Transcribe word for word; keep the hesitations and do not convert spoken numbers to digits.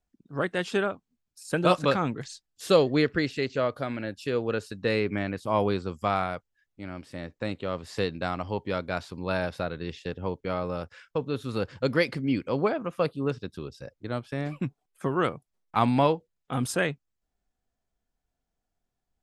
write that shit up. Send it oh, off to but, Congress. So we appreciate y'all coming and chill with us today, man. It's always a vibe. You know what I'm saying? Thank y'all for sitting down. I hope y'all got some laughs out of this shit. Hope y'all uh hope this was a, a great commute or wherever the fuck you listening to us at. You know what I'm saying? For real. I'm Mo. I'm Say.